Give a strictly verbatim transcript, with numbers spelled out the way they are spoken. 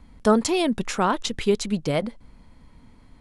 Dante and Petrarch appear to be dead.